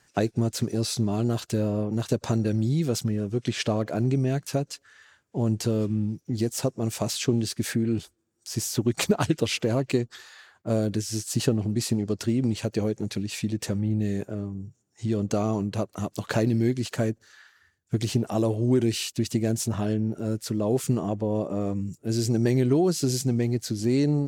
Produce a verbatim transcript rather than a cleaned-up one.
EICMA zum ersten Mal nach der, nach der Pandemie, was man ja wirklich stark angemerkt hat. Und ähm, jetzt hat man fast schon das Gefühl, es ist zurück in alter Stärke. Äh, das ist sicher noch ein bisschen übertrieben. Ich hatte heute natürlich viele Termine ähm, hier und da und habe hab noch keine Möglichkeit, wirklich in aller Ruhe durch, durch die ganzen Hallen äh, zu laufen. Aber ähm, es ist eine Menge los, es ist eine Menge zu sehen.